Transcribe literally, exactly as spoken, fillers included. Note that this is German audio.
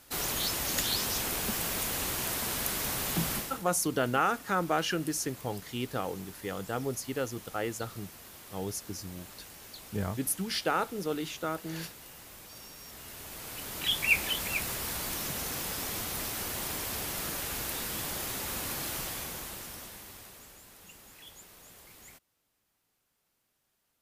Was so danach kam, war schon ein bisschen konkreter ungefähr. Und da haben uns jeder so drei Sachen rausgesucht. Ja. Willst du starten? Soll ich starten?